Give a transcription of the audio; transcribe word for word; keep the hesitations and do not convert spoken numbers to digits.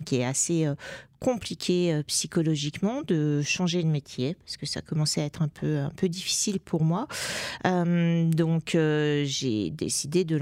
qui est assez euh, compliqué euh, psychologiquement, de changer de métier, parce que ça commençait à être un peu, un peu difficile pour moi. Euh, donc, euh, j'ai décidé de